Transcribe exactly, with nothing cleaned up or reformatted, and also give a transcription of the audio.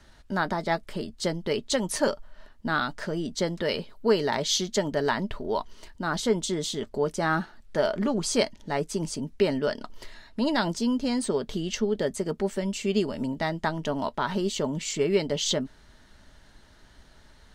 那大家可以针对政策，那可以针对未来施政的蓝图哦，那甚至是国家的路线来进行辩论哦。民进党今天所提出的这个不分区立委名单当中哦，把黑熊学院的审